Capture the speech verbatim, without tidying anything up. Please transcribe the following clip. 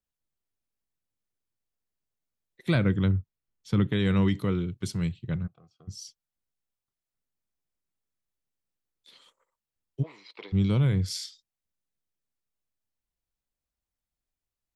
Claro, claro. Solo que yo no ubico el peso mexicano, entonces. Uf, tres mil dólares.